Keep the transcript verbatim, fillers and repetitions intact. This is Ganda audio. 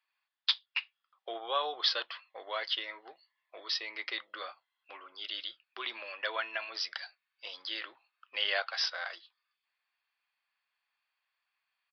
Obubaawo busatu obwa kyenvu obusengekeddwa mu lunyiriri buli munda wa nnamuziga enjeru n'ey'akasaayi.